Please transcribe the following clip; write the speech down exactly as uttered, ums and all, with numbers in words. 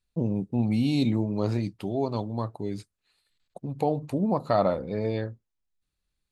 Um, um milho, uma azeitona, alguma coisa. Com pão puma, cara, é.